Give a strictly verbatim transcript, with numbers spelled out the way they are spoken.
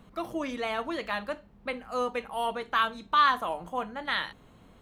ก็คุยแล้วผู้จัดการก็เป็นเออเป็นออไปตามอีป้าสองคนนั่นน่ะ